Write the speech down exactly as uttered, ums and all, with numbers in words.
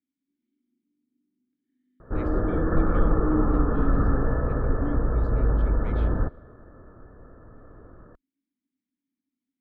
They spoke of how important it was that the group was intergenerational.